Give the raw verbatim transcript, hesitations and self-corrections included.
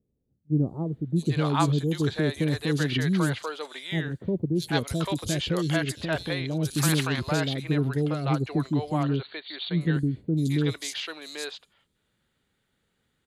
You know, obviously Duke you know, had, you know, had, you know, had their fair share of transfers over the years. Having a couple this year, Patrick Tape, who was transferring last year, he never really played like Jordan Goldwire, who's a fifth-year senior. He's going to be extremely missed.